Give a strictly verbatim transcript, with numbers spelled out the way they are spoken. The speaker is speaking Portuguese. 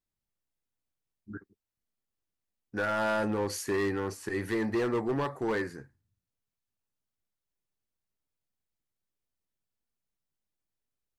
Ah, não sei, não sei. Vendendo alguma coisa.